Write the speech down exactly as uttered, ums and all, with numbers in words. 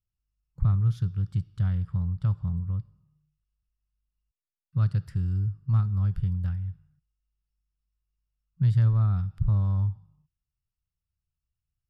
ความรู้สึกหรือจิตใจของเจ้าของรถว่าจะถือมากน้อยเพียงใดไม่ใช่ว่าพอ